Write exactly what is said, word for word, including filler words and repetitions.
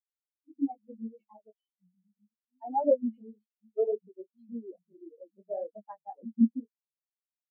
You can actually do it as a I know that you can relate to the T V and the, the, the fact that